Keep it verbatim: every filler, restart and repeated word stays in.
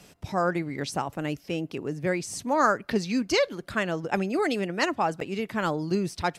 part of yourself. And I think it was very smart because you did kind of, I mean, you weren't even in menopause, but you did kind of lose touch